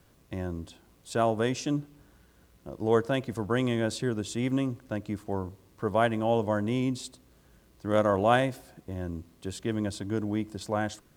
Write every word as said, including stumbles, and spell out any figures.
and salvation. Uh, Lord, thank you for bringing us here this evening. Thank you for providing all of our needs throughout our life and just giving us a good week this last